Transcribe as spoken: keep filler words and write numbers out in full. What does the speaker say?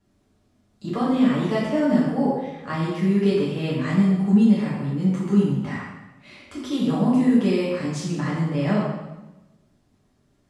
이번에 아이가 태어나고 아이 교육에 대해 많은 고민을 하고 있는 부부입니다. 특히 영어 교육에 관심이 많은데요.